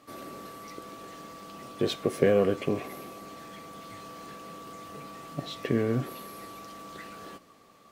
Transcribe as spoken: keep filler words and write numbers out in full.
Just prefer a little as to